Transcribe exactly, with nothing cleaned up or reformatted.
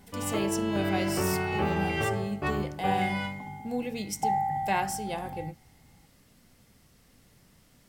I Satan, må jeg faktisk øh, sige, det er muligvis det værste, jeg har gennem.